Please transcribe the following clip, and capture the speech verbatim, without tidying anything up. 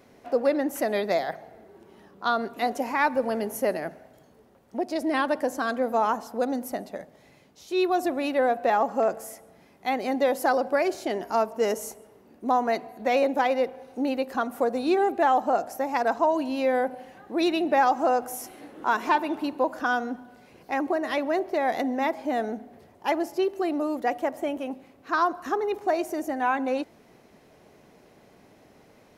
the Women's Center there, um, and to have the Women's Center, which is now the Cassandra Voss Women's Center. She was a reader of bell hooks, and in their celebration of this moment, they invited me to come for the year of bell hooks. They had a whole year reading bell hooks, uh, having people come. And when I went there and met him, I was deeply moved. I kept thinking, how, how many places in our nation